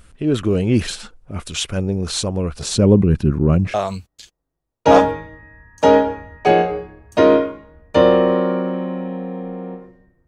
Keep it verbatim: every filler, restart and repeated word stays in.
He was going east after spending the summer at a celebrated ranch. Um, uh